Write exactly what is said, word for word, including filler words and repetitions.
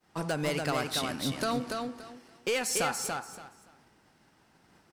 da América Latina. Então, essa